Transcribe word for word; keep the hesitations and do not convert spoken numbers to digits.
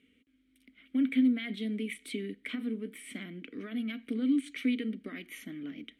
One can imagine these two, covered with sand, running up the little street in the bright sunlight.